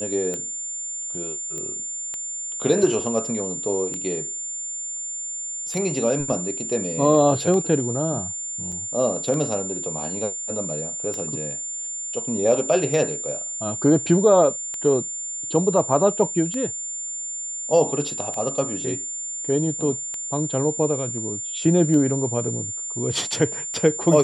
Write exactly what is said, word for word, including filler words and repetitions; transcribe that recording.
만약에 그, 그 그랜드 조선 같은 경우는 또 이게 생긴 지가 얼마 안 됐기 때문에 아, 또 새 젊은, 호텔이구나. 어. 어, 젊은 사람들이 또 많이 간단 말이야. 그래서 그, 이제 조금 예약을 빨리 해야 될 거야. 아, 그게 뷰가 저 전부 다 바다 쪽 뷰지? 어, 그렇지. 다 바닷가 예, 뷰지. 괜히 또 어. 방 잘못 받아가지고 시내 뷰 이런 거 받으면 그거 진짜 거기 어,